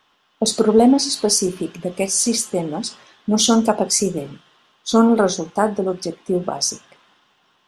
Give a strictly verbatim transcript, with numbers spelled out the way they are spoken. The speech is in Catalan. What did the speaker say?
Els problemes específics d'aquests sistemes no són cap accident, són el resultat de l'objectiu bàsic.